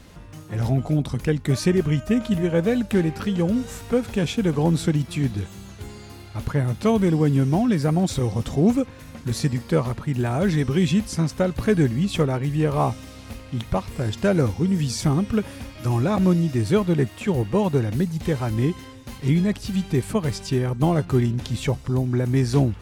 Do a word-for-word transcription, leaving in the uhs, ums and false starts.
Elle rencontre quelques célébrités qui lui révèlent que les triomphes peuvent cacher de grandes solitudes. Après un temps d'éloignement, les amants se retrouvent. Le séducteur a pris de l'âge et Brigitte s'installe près de lui sur la Riviera. Ils partagent alors une vie simple, dans l'harmonie des heures de lecture au bord de la Méditerranée et une activité forestière dans la colline qui surplombe la maison.